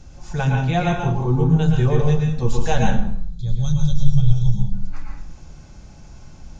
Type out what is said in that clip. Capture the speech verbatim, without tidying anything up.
flanqueada por columnas de orden toscano que aguantan un balcón.